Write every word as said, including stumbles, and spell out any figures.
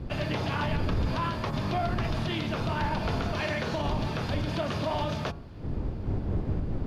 Burning seas of fire, fighting for a useless cause.